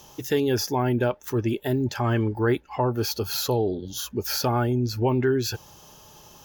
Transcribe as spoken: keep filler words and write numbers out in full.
Everything is lined up for the end-time great harvest of souls, with signs, wonders,